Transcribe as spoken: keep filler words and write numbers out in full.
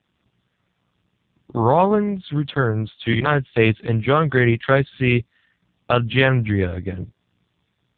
Rollins returns to the United States, and John Grady tries to see Alejandra again.